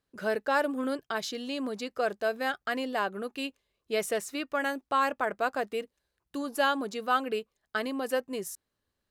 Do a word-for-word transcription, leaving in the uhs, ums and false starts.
घरकार म्हणून आशिल्लीं म्हजीं कर्तव्यां आनी लागणुकी येसस्वीपणान पार पाडपाखातीर तूं जा म्हजी वांगडी आनी मजतनीस.